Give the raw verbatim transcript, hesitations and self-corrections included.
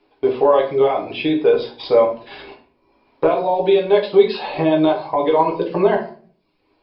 before I can go out and shoot this. So that'll all be in next week's, and uh, I'll get on with it from there.